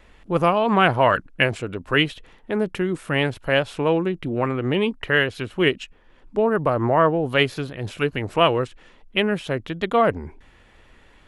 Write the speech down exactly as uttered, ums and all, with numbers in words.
"With all my heart," answered the priest, and the two friends passed slowly to one of the many terraces which, bordered by marble vases and sleeping flowers, intersected the garden.